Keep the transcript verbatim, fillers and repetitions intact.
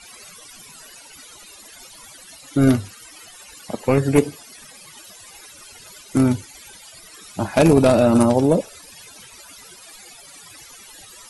امم كويس جدا. امم حلو ده انا والله.